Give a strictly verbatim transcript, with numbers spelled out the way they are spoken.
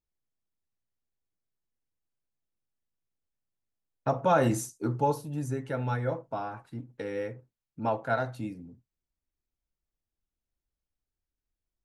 Rapaz, eu posso dizer que a maior parte é mau caratismo.